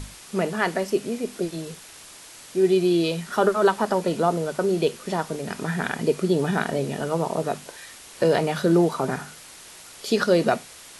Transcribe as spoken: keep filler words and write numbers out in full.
เหมือนผ่านไปสิบยี่สิบปีอยู่ดีๆเขาโดนลักพาตัวไปอีกรอบนึงแล้วก็มีเด็กผู้ชายคนหนึ่งอะมาหาเด็กผู้หญิงมาหาอะไรเงี้ยแล้วก็บอกว่าแบบเอออันนี้คือลูกเขานะที่เคยแบบ